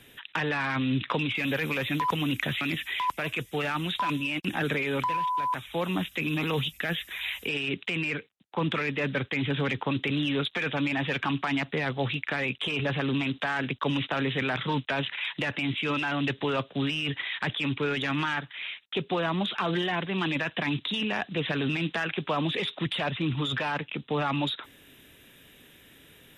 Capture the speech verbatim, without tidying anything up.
a la um, Comisión de Regulación de Comunicaciones para que podamos también alrededor de las plataformas tecnológicas eh, tener controles de advertencia sobre contenidos, pero también hacer campaña pedagógica de qué es la salud mental, de cómo establecer las rutas de atención, a dónde puedo acudir, a quién puedo llamar, que podamos hablar de manera tranquila de salud mental, que podamos escuchar sin juzgar, que podamos